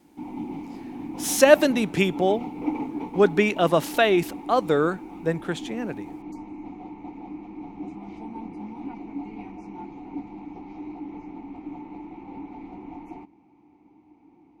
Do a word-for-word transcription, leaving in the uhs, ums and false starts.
seventy people would be of a faith other than Christianity.